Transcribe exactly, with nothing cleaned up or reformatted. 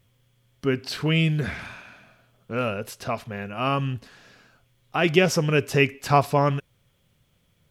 Between, uh, that's tough, man. Um, I guess I'm gonna take tough on.